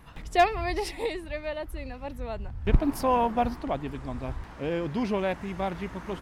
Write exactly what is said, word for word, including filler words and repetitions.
Chciałam powiedzieć, że jest rewelacyjna, bardzo ładna. Wie pan co, bardzo to ładnie wygląda. Dużo lepiej, bardziej po prostu.